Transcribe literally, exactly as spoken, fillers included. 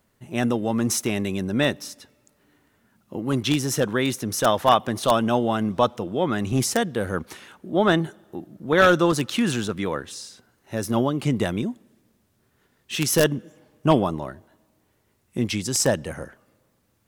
and the woman standing in the midst. When Jesus had raised himself up and saw no one but the woman, he said to her, "Woman, where are those accusers of yours? Has no one condemned you?" She said, "No one, Lord." And Jesus said to her,